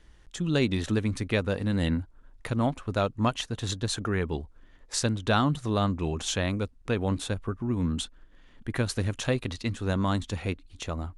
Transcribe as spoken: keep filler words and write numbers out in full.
Two ladies living together in an inn cannot, without much that is disagreeable, send down to the landlord saying that they want separate rooms, because they have taken it into their minds to hate each other.